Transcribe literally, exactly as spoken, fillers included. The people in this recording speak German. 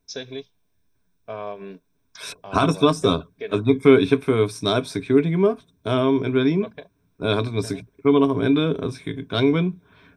tatsächlich. Ähm, Hartes aber Pflaster. genau. Also ich habe für, ich hab für Snipes Security gemacht ähm, in Berlin. Okay. Äh, hatte eine Mhm. Security-Firma noch am Ende, als ich gegangen bin.